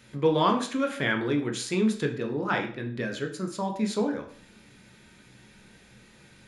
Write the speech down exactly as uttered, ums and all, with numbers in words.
It belongs to a family which seems to delight in deserts and salty soil.